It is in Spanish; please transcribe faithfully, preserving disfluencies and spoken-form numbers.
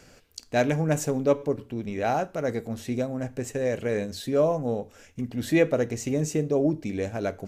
darles una segunda oportunidad para que consigan una especie de redención o inclusive para que sigan siendo útiles a la comunidad.